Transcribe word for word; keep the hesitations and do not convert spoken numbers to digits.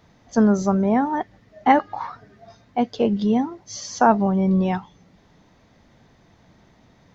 Ttneẓma akk akkagi s ṣṣabun-nni.